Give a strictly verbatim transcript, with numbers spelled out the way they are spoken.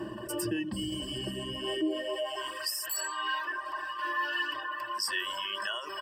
تو نیست. زینب